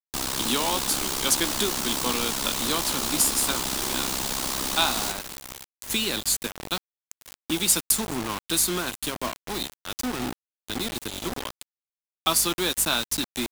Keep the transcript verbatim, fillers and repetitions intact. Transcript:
Jag tror, jag ska dubbelkolla detta. Jag tror att vissa sändningar är felstämda. I vissa tonarter så märker jag bara, oj, den här tonen, den är lite låg. Alltså du vet så här, typ i